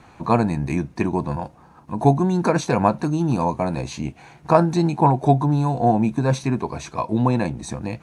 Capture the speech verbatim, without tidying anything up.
わかるねんで言ってることの。国民からしたら全く意味がわからないし、完全にこの国民を見下してるとかしか思えないんですよね。